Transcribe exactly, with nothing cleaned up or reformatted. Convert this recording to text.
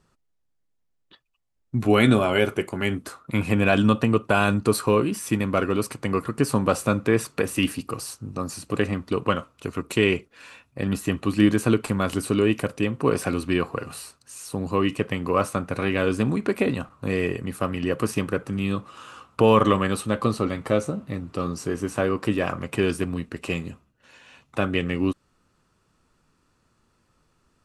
Bueno, a ver, te comento. En general no tengo tantos hobbies, sin embargo los que tengo creo que son bastante específicos. Entonces, por ejemplo, bueno, yo creo que en mis tiempos libres a lo que más le suelo dedicar tiempo es a los videojuegos. Es un hobby que tengo bastante arraigado desde muy pequeño. Eh, mi familia pues siempre ha tenido por lo menos una consola en casa, entonces es algo que ya me quedó desde muy pequeño. También me gusta.